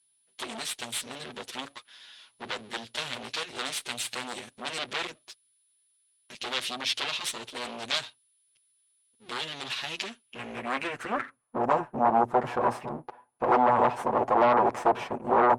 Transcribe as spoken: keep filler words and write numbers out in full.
إنستنس من البطريق وبدلتها مكان إنستنس تانية من البرد، كده في مشكلة حصلت، لأن ده بيعمل حاجة لما بيجي يطير وده ما بيطيرش أصلا. فإيه اللي هيحصل؟ هيطلع له إكسبشن يقول لك